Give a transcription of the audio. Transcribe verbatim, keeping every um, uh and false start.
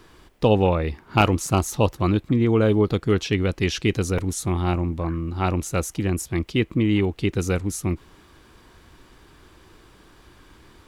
Tavaly háromszázhatvanöt millió lej volt a költségvetés, kétezer-huszonháromban háromszázkilencvenkét millió, kétezer-húsz